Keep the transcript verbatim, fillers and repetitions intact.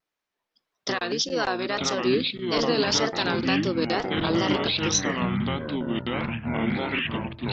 Tradizio aberats hori ez dela zertan aldatu behar aldarrikatu zuen.